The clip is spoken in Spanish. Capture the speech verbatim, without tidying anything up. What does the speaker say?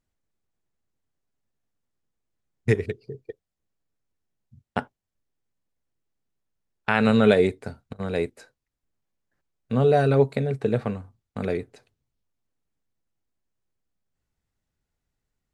Ah, ah, no, no la he visto. No, no la he visto. No la, la busqué en el teléfono. No la he visto.